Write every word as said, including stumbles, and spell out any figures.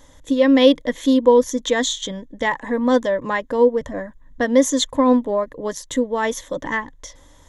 Thea made a feeble suggestion that her mother might go with her, but Missus Kronborg was too wise for that.